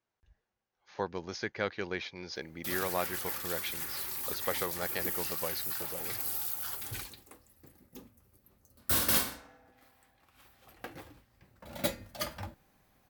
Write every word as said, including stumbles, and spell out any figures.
For ballistic calculations and meteorological corrections, a special mechanical device was developed.